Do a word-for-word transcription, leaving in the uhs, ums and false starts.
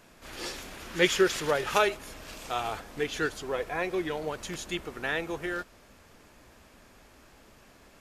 Make sure it's the right height. Uh, make sure it's the right angle. You don't want too steep of an angle here.